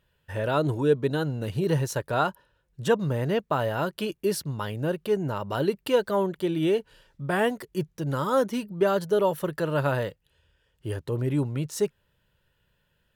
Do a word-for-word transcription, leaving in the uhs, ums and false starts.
हैरान हुए बिना नहीं रह सका जब मैंने पाया कि इस माइनर के नाबालिग के अकाउंट के लिए बैंक इतना अधिक ब्याज दर ऑफ़र कर रहा है। यह तो मेरी उम्मीद से